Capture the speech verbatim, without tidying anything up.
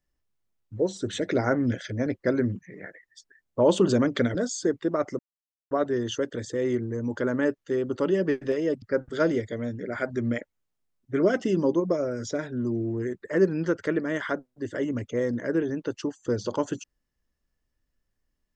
بص، بشكل عام خلينا نتكلم يعني. التواصل زمان كان ناس بتبعت لبعض شوية رسائل مكالمات بطريقة بدائية كانت غالية كمان إلى حد ما. دلوقتي الموضوع بقى سهل، وقادر إن أنت تكلم أي حد في أي مكان، قادر إن أنت تشوف ثقافة